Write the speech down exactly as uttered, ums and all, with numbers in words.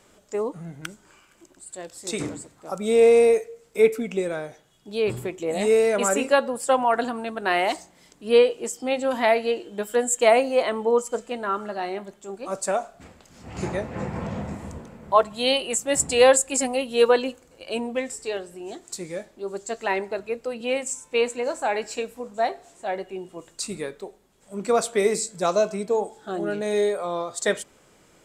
सकते हो, इस टाइप से कर सकते हो। अब ये एट फीट ले रहा है, ये एट फीट ले रहा है, ये इसी का दूसरा मॉडल हमने बनाया है। ये इसमें जो है ये डिफरेंस क्या है, ये एम्बोर्स करके नाम लगाए हैं बच्चों के। अच्छा ठीक है। और ये इसमें स्टेयर्स की जगह ये वाली इनबिल्ट स्टेयर्स दी हैं, ठीक है, जो बच्चा क्लाइंब करके, तो ये स्पेस लेगा साढ़े छः फुट बाय साढ़े तीन फुट। ठीक है, तो उनके पास स्पेस ज़्यादा थी तो हाँ उन्होंने स्टेप्स